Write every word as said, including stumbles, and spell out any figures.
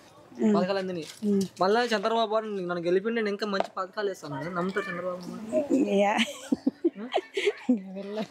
పథకాలు అందినాయి. మళ్ళీ చంద్రబాబు నన్ను గెలిపి నేను ఇంకా మంచి పథకాలు వేస్తాను. నమ్ముతారు చంద్రబాబు?